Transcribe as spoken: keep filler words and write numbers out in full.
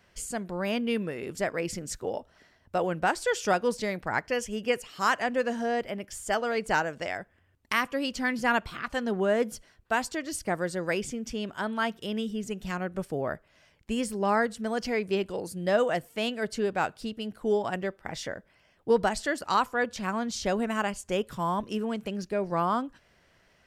some brand new moves at racing school. But when Buster struggles during practice, he gets hot under the hood and accelerates out of there. After he turns down a path in the woods, Buster discovers a racing team unlike any he's encountered before. These large military vehicles know a thing or two about keeping cool under pressure. Will Buster's off-road challenge show him how to stay calm even when things go wrong?